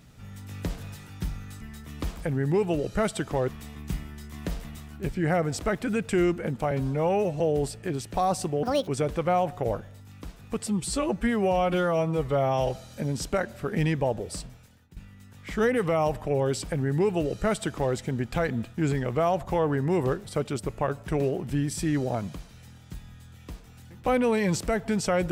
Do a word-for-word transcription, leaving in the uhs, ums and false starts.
and removable Pestrichor. If you have inspected the tube and find no holes, it is possible it was at the valve core. Put some soapy water on the valve and inspect for any bubbles. Schrader valve cores and removable Pestrichors can be tightened using a valve core remover such as the Park Tool V C one. Finally, inspect inside the